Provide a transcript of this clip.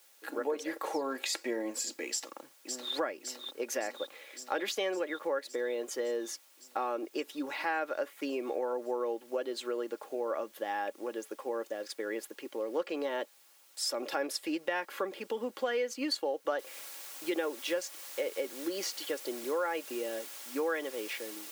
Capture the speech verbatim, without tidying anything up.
what your core experience is based on. Right, exactly. Understand what your core experience is. Um, if you have a theme or a world, what is really the core of that? What is the core of that experience that people are looking at? Sometimes feedback from people who play is useful, but, you know, just at, at least just in your idea, your innovation,